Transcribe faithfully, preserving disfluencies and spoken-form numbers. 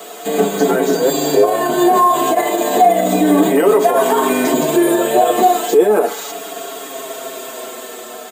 Nice, eh? Beautiful. Yeah.